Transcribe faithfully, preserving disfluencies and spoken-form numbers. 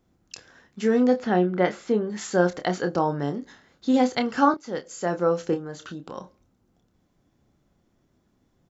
During the time that Singh served as a doorman, he has encountered several famous people.